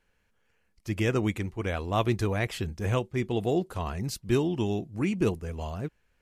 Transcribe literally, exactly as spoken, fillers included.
Together we can put our love into action to help people of all kinds build or rebuild their lives